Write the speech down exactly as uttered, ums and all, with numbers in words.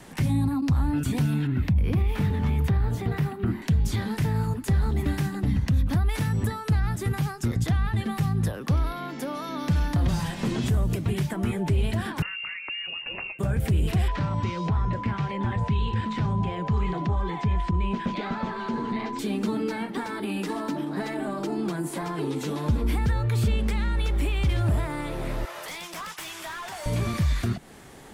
그냥 먼지 이름이 터지는 차가운 땀이는 밤이나 또 낮이나 제자리만 돌고 돌아 부족해 비타민 D 벌피 앞에 완벽한 에너지 좋은 부리는 원래 집순이 내 친구 날 버리고 외로움만 쌓이죠 해놓고 시간이 필요해